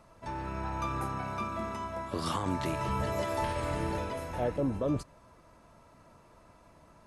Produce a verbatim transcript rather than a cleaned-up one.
गामदी atom bomb